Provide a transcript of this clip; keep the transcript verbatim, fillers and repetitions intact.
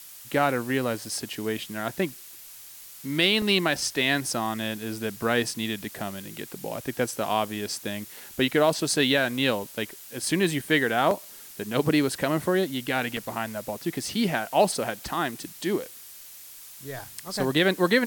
got to realize the situation there. I think mainly my stance on it is that Bryce needed to come in and get the ball. I think that's the obvious thing. But you could also say, yeah, Neil, like as soon as you figured out that nobody was coming for you, you got to get behind that ball too, because he had also had time to do it. Yeah. Okay. So we're giving we're giving